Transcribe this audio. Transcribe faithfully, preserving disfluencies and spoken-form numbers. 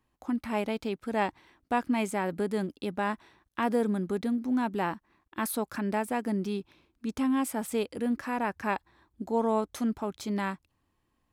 खन्थाइ रायथाइफोरा बाखनायजाबोदों एबा आदोर मोनबोदों बुङाब्ला आस' खान्दा जागोनदि बिथाङा सासे रोंखा राखा गर' थुन फावथिना.